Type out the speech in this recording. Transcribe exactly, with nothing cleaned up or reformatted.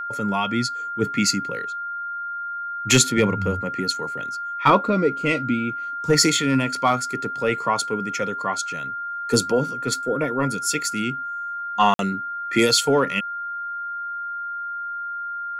in lobbies with P C players just to be able to play with my P S four friends. How come it can't be PlayStation and Xbox get to play crossplay with each other cross-gen? Because both because Fortnite runs at sixty on P S four and